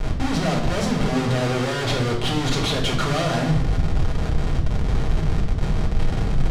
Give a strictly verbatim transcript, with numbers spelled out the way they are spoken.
It was not pleasant for me to have a relative accused of such a crime.